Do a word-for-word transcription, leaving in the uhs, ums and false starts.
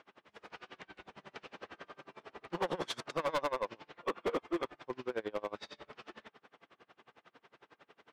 어, 좋다. 좋네, 야, 씨.